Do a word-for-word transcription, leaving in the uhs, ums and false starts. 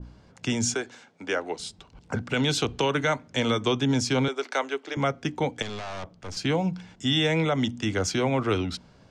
quince de agosto. El premio se otorga en las dos dimensiones del cambio climático, en la adaptación y en la mitigación o reducción